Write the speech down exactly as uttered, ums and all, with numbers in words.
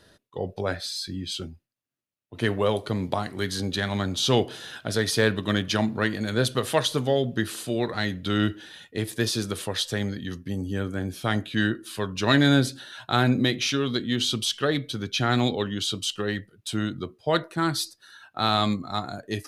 God bless. See you soon. Okay, welcome back, ladies and gentlemen. So, as I said, we're going to jump right into this. But first of all, before I do, if this is the first time that you've been here, then thank you for joining us. And make sure that you subscribe to the channel or you subscribe to the podcast. Um, uh, if